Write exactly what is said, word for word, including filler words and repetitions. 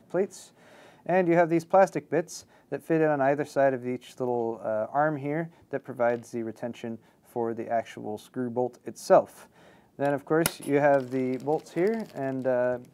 plates. And you have these plastic bits that fit in on either side of each little uh, arm here that provides the retention for the actual screw bolt itself. Then of course you have the bolts here, and uh,